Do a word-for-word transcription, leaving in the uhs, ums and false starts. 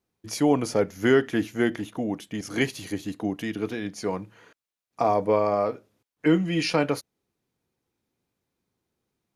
Edition ist halt wirklich, wirklich gut. Die ist richtig, richtig gut, die dritte Edition. Aber irgendwie scheint das